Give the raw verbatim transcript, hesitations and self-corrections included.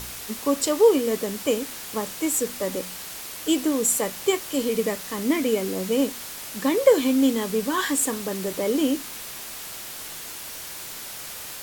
ಸಂಕೋಚವೂ ಇಲ್ಲದಂತೆ ವರ್ತಿಸುತ್ತದೆ. ಇದು ಸತ್ಯಕ್ಕೆ ಹಿಡಿದ ಕನ್ನಡಿಯಲ್ಲವೇ? ಗಂಡು ಹೆಣ್ಣಿನ ವಿವಾಹ ಸಂಬಂಧದಲ್ಲಿ